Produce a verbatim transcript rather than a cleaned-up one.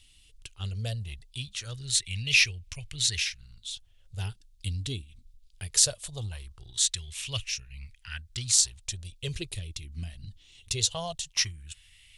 and amended each other's initial propositions that, indeed, except for the labels still fluttering adhesive to the implicated men, it is hard to choose